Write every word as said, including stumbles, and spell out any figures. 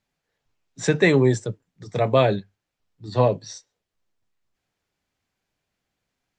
Você tem o Insta do trabalho, dos hobbies?